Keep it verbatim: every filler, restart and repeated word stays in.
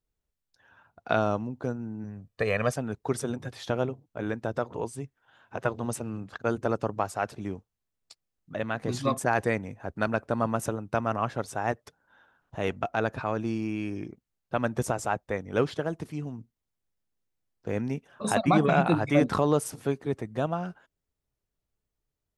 آآ ممكن ت يعني مثلًا الcourse اللي أنت هتشتغله اللي أنت هتاخده قصدي، هتاخده مثلًا في خلال تلات، أربع ساعات في اليوم، باقي معاك عشرين بالظبط. ساعة تاني، هتنام لك تمن مثلًا تمن، عشر ساعات، هيتبقى لك حوالي تمن، تسع ساعات تاني لو اشتغلت فيهم، فاهمني؟ بص انا هتيجي معاك في بقى الحته دي هتيجي جامد. تخلّص فكرة الجامعة